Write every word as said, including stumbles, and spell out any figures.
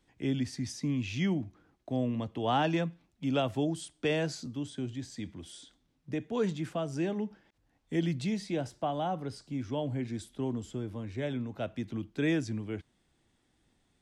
Ele se cingiu com uma toalha e lavou os pés dos seus discípulos. Depois de fazê-lo, ele disse as palavras que João registrou no seu evangelho, no capítulo treze, no versículo